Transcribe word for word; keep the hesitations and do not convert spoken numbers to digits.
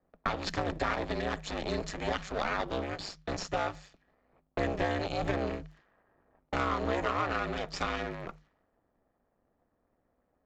I was kind of diving actually into the actual albums and stuff. And then even um, later on on that time,